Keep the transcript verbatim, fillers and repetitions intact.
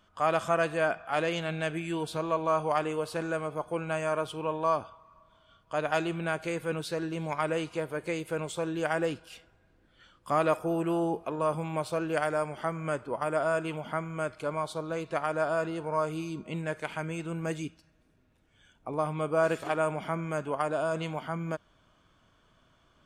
قال: خرج علينا النبي صلى الله عليه وسلم فقلنا: يا رسول الله، قد علمنا كيف نسلم عليك، فكيف نصلي عليك؟ قال: قولوا: اللهم صل على محمد وعلى آل محمد كما صليت على آل إبراهيم إنك حميد مجيد، اللهم بارك على محمد وعلى آل محمد